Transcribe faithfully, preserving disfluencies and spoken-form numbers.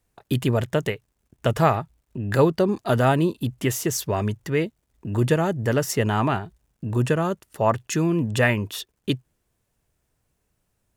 इति वर्तते, तथा गौतम् अदानी इत्यस्य स्वामित्वे गुजरात् दलस्य नाम गुजरात् फॉर्च्यून् जायण्ट्स् इति।